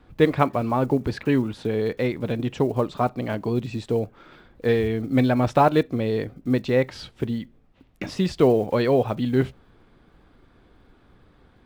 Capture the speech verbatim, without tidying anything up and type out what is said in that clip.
Den kamp var en meget god beskrivelse af, hvordan de to holds retninger er gået de sidste år. Øh, men lad mig starte lidt med, med Jags, fordi sidste år og i år har vi løft